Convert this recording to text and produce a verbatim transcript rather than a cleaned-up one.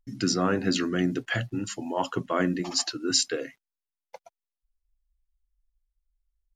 design has remained the pattern for marker bindings to this day.